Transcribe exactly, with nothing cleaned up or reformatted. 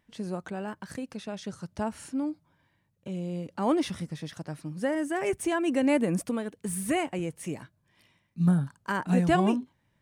שזו הכללה הכי קשה שחטפנו, אה, העונש הכי קשה שחטפנו. זה, זה היציאה מגן עדן, זאת אומרת, זה היציאה. מה? העירום? מ...